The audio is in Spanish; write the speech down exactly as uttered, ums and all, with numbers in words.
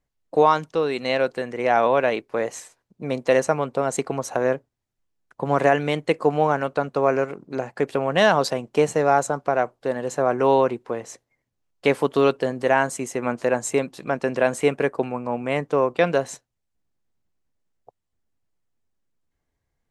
cuánto dinero tendría ahora y pues me interesa un montón así como saber cómo realmente cómo ganó tanto valor las criptomonedas, o sea, en qué se basan para obtener ese valor y pues qué futuro tendrán, si se mantendrán siempre, mantendrán siempre como en aumento o qué ondas.